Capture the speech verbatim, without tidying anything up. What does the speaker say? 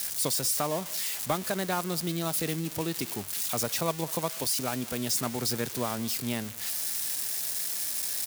Co se stalo? Banka nedávno změnila firemní politiku a začala blokovat posílání peněz na burze virtuálních měn.